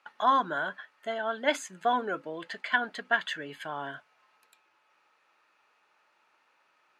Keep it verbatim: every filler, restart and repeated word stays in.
armour, they are less vulnerable to counter-battery fire.